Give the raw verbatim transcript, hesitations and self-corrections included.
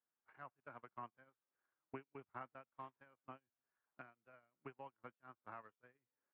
healthy to have a contest. We, we've had that contest now, and uh, we've all got a chance to have our say.